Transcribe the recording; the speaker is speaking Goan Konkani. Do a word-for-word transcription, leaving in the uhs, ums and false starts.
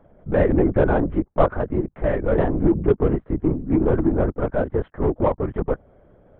बॅडमिंटनान जिखपा खातीर खेळगड्यांक योग्य परिस्थितींत विंगड विंगड प्रकारचे स्ट्रोक वापरचे पडटा.